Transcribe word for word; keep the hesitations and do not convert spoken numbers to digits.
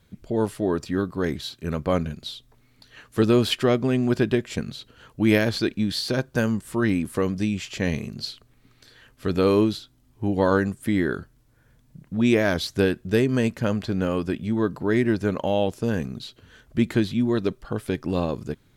pour forth your grace in abundance. For those struggling with addictions, we ask that you set them free from these chains. For those who are in fear, we ask that they may come to know that you are greater than all things, because you are the perfect love that